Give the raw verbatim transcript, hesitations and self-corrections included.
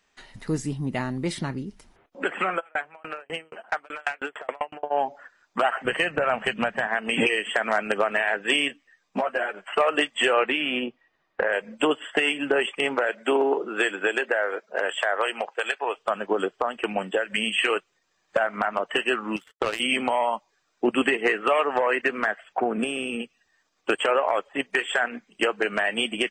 توضیح میدن. بشنوید. بسم الله الرحمن الرحیم. اولا عرض سلام و وقت بخیر دارم خدمت همه شنوندگان عزیز. ما در سال جاری دو سیل داشتیم و دو زلزله در شهرهای مختلف استان گلستان که منجر به این شد در مناطق روستایی ما حدود هزار واحد مسکونی دچار آسیب بشن یا به معنی دیگه